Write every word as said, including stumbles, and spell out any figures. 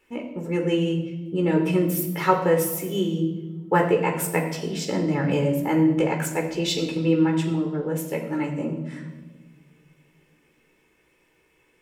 really, you know, can s- help us see what the expectation there is. And the expectation can be much more realistic than I think